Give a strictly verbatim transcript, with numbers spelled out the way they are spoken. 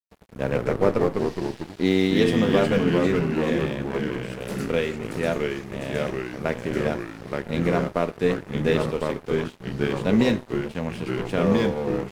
de alerta cuatro, y, y eso nos va a permitir eh, pues, reiniciar eh, la actividad en gran parte de estos sectores. También pues, hemos escuchado